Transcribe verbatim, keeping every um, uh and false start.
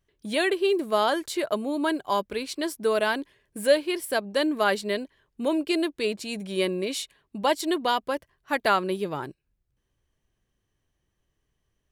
یٔڑ ہٕنٛدۍ وال چھِ عموٗمَن آپریشنَس دوران ظٲہِر سپدن واجنٮ۪ن مُمکِنہٕ پیچیدگیَن نِش بچنہٕ باپتھ ہٹاونہٕ یِوان۔